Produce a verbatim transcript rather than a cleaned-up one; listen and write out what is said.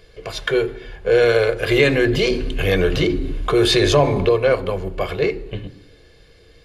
Parce que euh, rien ne dit, rien ne dit que ces hommes d'honneur dont vous parlez, mm-hmm.